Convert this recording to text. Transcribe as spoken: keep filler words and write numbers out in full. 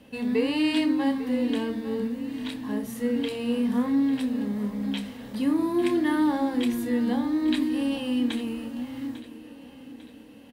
बेमतलब हंस ले हम क्यों ना इस लम्हे